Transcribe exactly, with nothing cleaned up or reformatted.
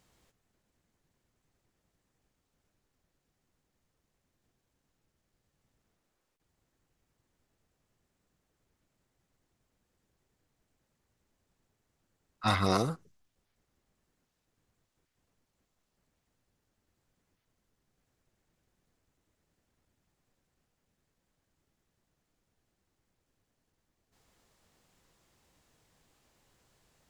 Ajá.